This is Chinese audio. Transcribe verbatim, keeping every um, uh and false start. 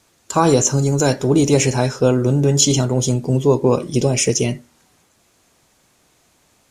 他也曾经在独立电视台和伦敦气象中心工作过一段时间。